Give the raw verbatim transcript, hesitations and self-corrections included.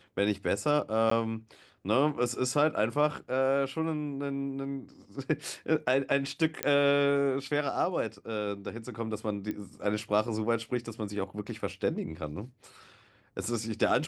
wenn nicht besser. Ähm, ne, es ist halt einfach äh, schon ein, ein, ein, ein, ein Stück äh, schwere Arbeit, äh, dahin zu kommen, dass man die, eine Sprache so weit spricht, dass man sich auch wirklich verständigen kann. Ne? Es ist, der